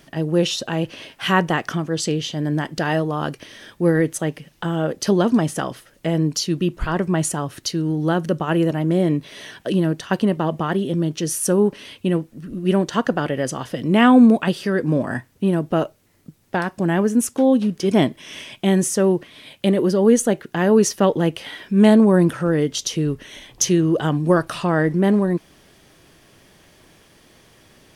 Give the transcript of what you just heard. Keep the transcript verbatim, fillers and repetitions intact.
I wish I had that conversation and that dialogue where it's like uh, to love myself and to be proud of myself, to love the body that I'm in. You know, talking about body image is so, you know, we don't talk about it as often. Now more, I hear it more, you know, but back when I was in school, you didn't. And so, and it was always like, I always felt like men were encouraged to, to um, work hard. Men were